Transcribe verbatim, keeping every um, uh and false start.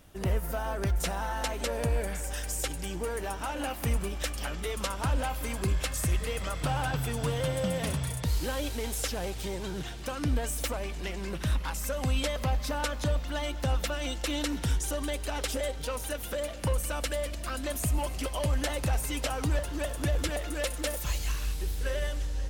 Never retire. See the world a holla fi we, tell them a holla fi we, see them a ball fi we. Lightning striking, thunder's frightening. I saw we ever charge up like a Viking. So make a trade, just a fake, bust a bed, and them smoke you out like a cigarette. Red, red, red, red, red. Fire. The flame,